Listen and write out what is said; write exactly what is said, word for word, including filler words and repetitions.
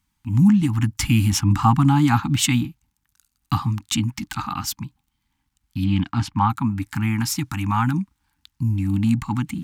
मूल्यवृद्धेः सम्भावनायाः विषये अहं चिन्तितः अस्मि, येन अस्माकं विक्रयणस्य परिमाणं न्यूनीभवति।